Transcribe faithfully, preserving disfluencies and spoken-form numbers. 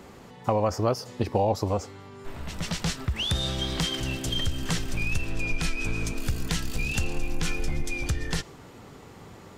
Aber weißt du was? Ich brauche auch sowas.